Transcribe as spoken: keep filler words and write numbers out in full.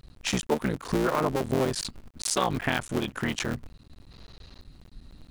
She spoke in a clear, audible voice. Some half-witted creature.